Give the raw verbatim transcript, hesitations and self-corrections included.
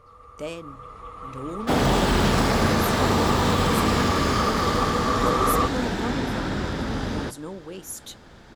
Then, and all night, there was no waste.